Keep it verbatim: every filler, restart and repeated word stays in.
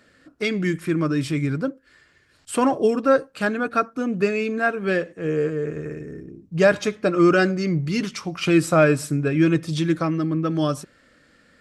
En büyük firmada işe girdim. Sonra orada kendime kattığım deneyimler ve e, gerçekten öğrendiğim birçok şey sayesinde yöneticilik anlamında muhasebe